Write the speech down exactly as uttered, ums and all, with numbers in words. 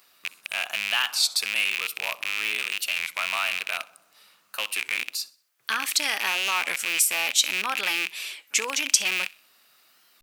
Uh, and that, to me, was what really changed my mind about cultured dreams. After a lot of research and modelling, George and Tim were